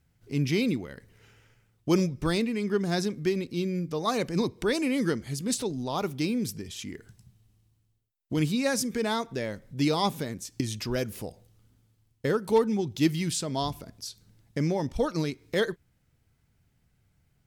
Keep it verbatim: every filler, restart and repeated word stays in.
in January when Brandon Ingram hasn't been in the lineup. And look, Brandon Ingram has missed a lot of games this year. When he hasn't been out there, the offense is dreadful. Eric Gordon will give you some offense. And more importantly, Eric